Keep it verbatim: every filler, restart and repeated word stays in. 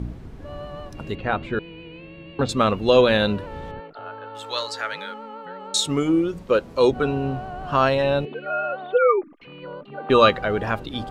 They capture a enormous amount of low end, uh, as well as having a very smooth but open high end. I feel like I would have to E Q